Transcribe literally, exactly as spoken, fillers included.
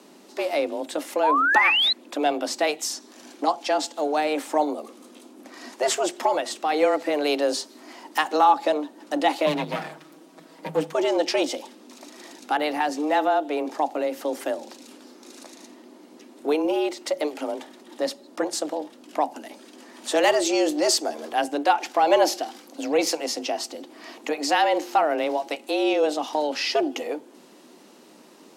be able to flow back to member states, not just away from them. This was promised by European leaders at Laeken a decade ago. It was put in the treaty, but it has never been properly fulfilled. We need to implement this principle properly. So let us use this moment, as the Dutch Prime Minister has recently suggested, to examine thoroughly what the E U as a whole should do